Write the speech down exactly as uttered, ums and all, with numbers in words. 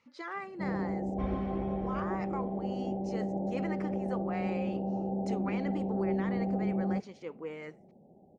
Vaginas. Why are we just giving the cookies away to random people we're not in a committed relationship with?